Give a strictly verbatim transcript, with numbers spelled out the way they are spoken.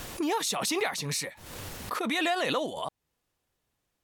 你要小心点行事，可别连累了我。